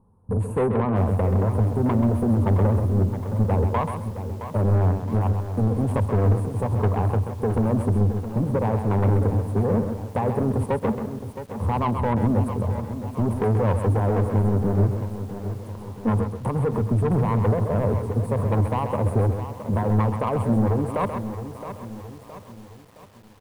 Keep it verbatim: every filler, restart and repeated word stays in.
Dat is zo belangrijk bij beleggen. Op die manier vind je van beleggen die, die bij je past. En uh, ja, in de instapcursus zeg ik ook eigenlijk tegen mensen die niet bereid zijn om erin te investeren, tijd erin te stoppen, ga dan gewoon index beleggen. Doe het voor jezelf, zoals jij ook nu moet doen. Want dat is ook het bijzondere aan beleggen. Ik, ik zeg het dan vaker, als je bij Mike Tyson in de ring stapt,